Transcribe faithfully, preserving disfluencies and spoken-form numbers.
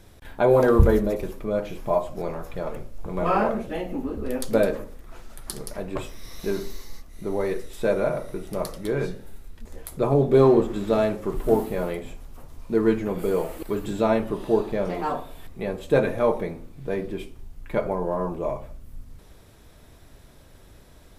I want everybody to make as much as possible in our county, no matter well, what. I understand completely. But I just, the, the way it's set up is not good. The whole bill was designed for poor counties. The original bill was designed for poor counties. To help. Yeah, instead of helping, they just cut one of our arms off.